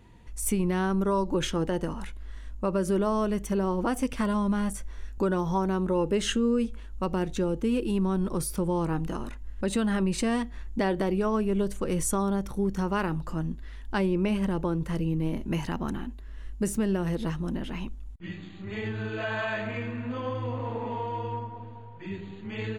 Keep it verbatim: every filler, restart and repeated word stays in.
سینه‌ام را گشاده دار و به زلال تلاوت کلامت گناهانم را بشوی و بر جاده ایمان استوارم دار و چون همیشه در دریای لطف و احسانت غوطه‌ورم کن ای مهربان ترین مهربانان. بسم الله الرحمن الرحیم. بسم الله النور. بسم